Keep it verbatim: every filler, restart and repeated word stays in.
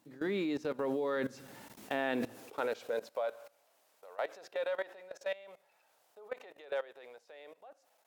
degrees of rewards and punishments, but the righteous get everything the same, the wicked get everything the same. Let's